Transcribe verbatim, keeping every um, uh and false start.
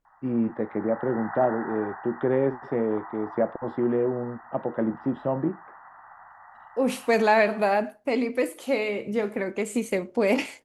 Y te quería preguntar, eh, ¿tú crees eh, que sea posible un apocalipsis zombie? Uy, pues la verdad, Felipe, es que yo creo que sí se puede.